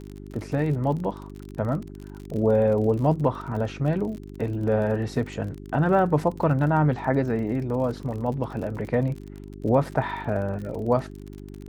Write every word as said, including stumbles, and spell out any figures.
بتلاقي المطبخ تمام، والمطبخ على شماله الريسبشن. انا بقى بفكر ان انا اعمل حاجه زي ايه اللي هو اسمه المطبخ الامريكاني، وافتح وافتح